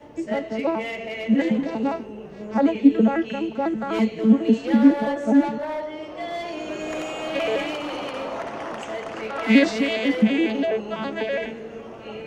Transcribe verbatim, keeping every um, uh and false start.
सच कह रही ये दुनिया संवर गई, सच कह रही